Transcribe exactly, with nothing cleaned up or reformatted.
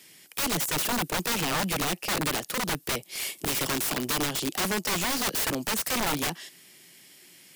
Et la station de pompage à eau du lac de la Tour de Paix. Différentes formes d'énergie avantageuses selon Pascal Olia,